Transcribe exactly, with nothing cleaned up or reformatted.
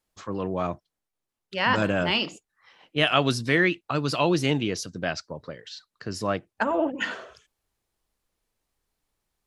for a little while. Yeah, but, uh, nice. Yeah, I was very, I was always envious of the basketball players because, like, oh,